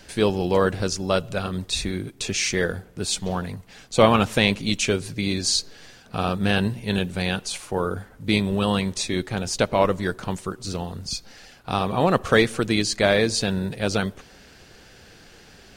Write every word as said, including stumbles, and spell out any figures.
feel the Lord has led them to, to share this morning. So I want to thank each of these uh, men in advance for being willing to kind of step out of your comfort zones. Um, I want to pray for these guys, and as I'm